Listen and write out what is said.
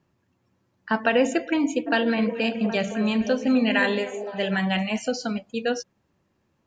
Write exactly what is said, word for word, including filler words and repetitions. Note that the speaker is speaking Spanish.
Aparece principalmente en yacimientos de minerales del manganeso sometidos a estudio.